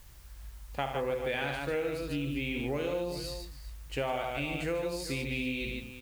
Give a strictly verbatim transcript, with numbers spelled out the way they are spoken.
Topper with the Astros, D B Royals, Jaw Angels, C B